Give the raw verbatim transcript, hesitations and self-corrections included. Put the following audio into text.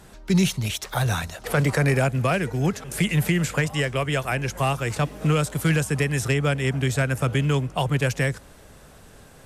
bin ich nicht alleine. Ich fand die Kandidaten beide gut. In Filmen sprechen die ja, glaube ich, auch eine Sprache. Ich habe nur das Gefühl, dass der Dennis Rebern eben durch seine Verbindung auch mit der stärkeren